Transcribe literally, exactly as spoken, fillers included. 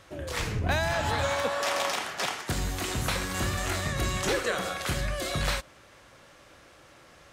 Twitter.